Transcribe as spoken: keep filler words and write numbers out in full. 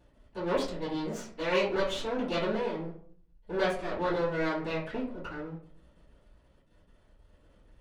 The worst of it is, there ain't much show to get 'em in, unless that one over on Bear Creek will come.